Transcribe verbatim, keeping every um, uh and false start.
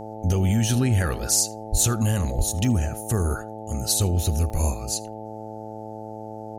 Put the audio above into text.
Though usually hairless, certain animals do have fur on the soles of their paws.